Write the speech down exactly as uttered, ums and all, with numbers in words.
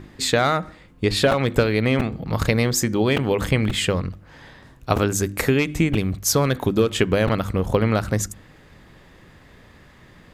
שעה, ישר מתארגנים, מכינים סידורים והולכים לישון. אבל זה קריטי למצוא נקודות שבהם אנחנו יכולים להכניס